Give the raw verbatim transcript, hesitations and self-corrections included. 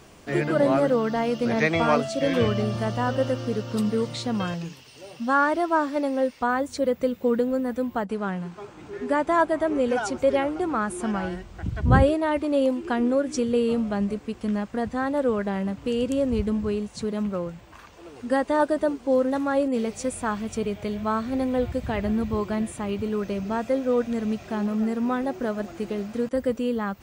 കുറഞ്ഞ റോഡായതിനാൽ പാൽച്ചുരം റോഡിൽ ഗതാഗതക്കുരുക്കും രൂക്ഷമാണ്. ഭാരവാഹനങ്ങൾ പാൽച്ചുരത്തിൽ കുടുങ്ങുന്നതും പതിവാണ്. ഗതാഗതം നിലച്ചിട്ട് രണ്ട് മാസമായി. വയനാടിനെയും കണ്ണൂർ ജില്ലയെയും ബന്ധിപ്പിക്കുന്ന പ്രധാന റോഡാണ് പേരിയ നെടുമ്പൊയിൽ ചുരം റോഡ്. ഗതാഗതം പൂർണ്ണമായി നിലച്ച സാഹചര്യത്തിൽ വാഹനങ്ങൾക്ക് കടന്നുപോകാൻ സൈഡിലൂടെ ബദൽ റോഡ് നിർമ്മിക്കാനും നിർമ്മാണ പ്രവൃത്തികൾ ദ്രുതഗതിയിലാക്കാനും